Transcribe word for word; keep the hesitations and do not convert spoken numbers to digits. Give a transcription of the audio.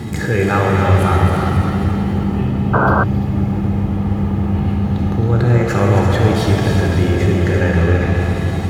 เคยเล่าให้เขาฟังกูว่าถ้าให้เขาลองช่วยคิดให้มันดีขึ้นก็ได้นะเว้ย